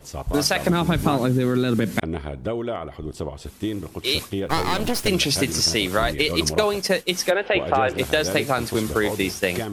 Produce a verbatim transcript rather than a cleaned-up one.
The second half I felt like they were a little bit better. I'm just interested to see, right? It, it's going to it's going to take time. It does take time to improve these things.